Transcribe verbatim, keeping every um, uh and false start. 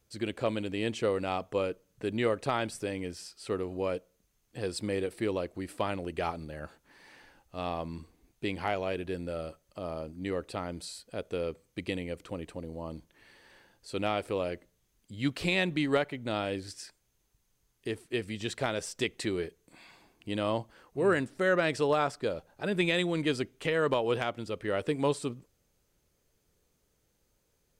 is going to come into the intro or not, but the New York Times thing is sort of what has made it feel like we've finally gotten there. Um, being highlighted in the uh, New York Times at the beginning of twenty twenty-one. So now I feel like you can be recognized if if you just kind of stick to it. You know, we're in Fairbanks, Alaska. I don't think anyone gives a care about what happens up here. I think most of